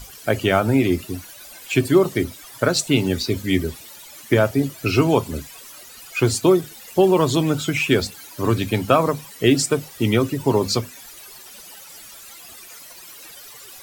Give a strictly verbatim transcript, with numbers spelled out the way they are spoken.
океаны и реки. Четвертый – растения всех видов. Пятый – животных. Шестой – полуразумных существ, вроде кентавров, эйстов и мелких уродцев.